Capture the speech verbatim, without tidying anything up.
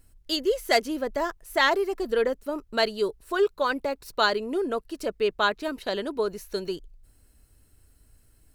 ఇది సజీవత, శారీరక దృఢత్వం మరియు ఫుల్ కాంటాక్ట్ స్పారింగ్ను నొక్కి చెప్పే పాఠ్యాంశాలను బోధిస్తుంది.